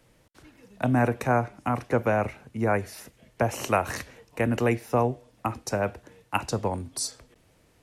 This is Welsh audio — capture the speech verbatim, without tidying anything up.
America ar gyfer iaith bellach genedlaethol, ateb at y bont.